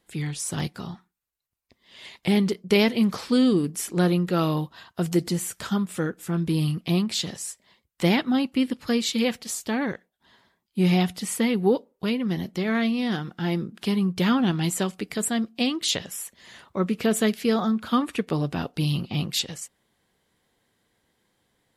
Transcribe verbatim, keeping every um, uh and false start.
fierce cycle. And that includes letting go of the discomfort from being anxious. That might be the place you have to start. You have to say, whoa, wait a minute, there I am. I'm getting down on myself because I'm anxious or because I feel uncomfortable about being anxious.